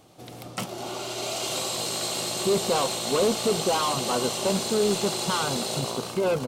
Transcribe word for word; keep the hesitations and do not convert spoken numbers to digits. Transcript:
Yourself weighted down by the centuries of time since the pyramids